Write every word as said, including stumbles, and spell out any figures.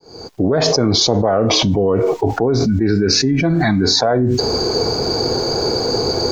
Western Suburbs Board opposed this decision and decided